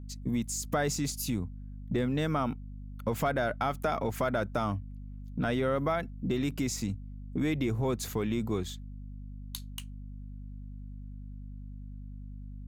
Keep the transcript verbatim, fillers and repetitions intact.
with spicy stew. Dem name am Ofada after Ofada town. Na Yoruba delicacy wey dey hot for Lagos.